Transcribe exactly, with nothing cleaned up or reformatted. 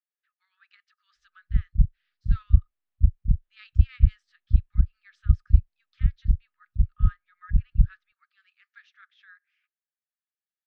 or when we get too close to month end. So the idea is to keep working yourselves, because you, you can't just be working on your marketing. You have to be working on the infrastructure